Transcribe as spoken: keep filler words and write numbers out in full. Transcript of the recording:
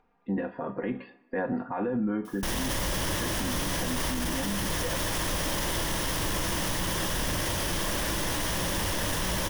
In der Fabrik werden alle möglichen Küchenutensilien gefertigt.